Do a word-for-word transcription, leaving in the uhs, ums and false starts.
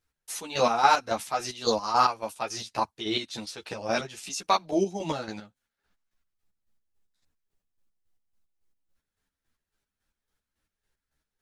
funilada, fase de lava, fase de tapete, não sei o que lá. Era difícil pra burro, mano.